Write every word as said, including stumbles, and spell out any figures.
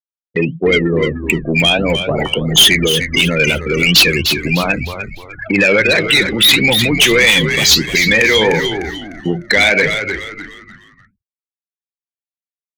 el pueblo tucumano para conducir los destinos de la provincia de Tucumán. Y la verdad que pusimos mucho énfasis. Primero, buscar